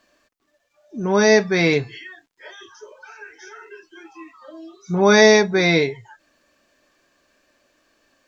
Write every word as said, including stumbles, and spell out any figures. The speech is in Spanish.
nueve, nueve,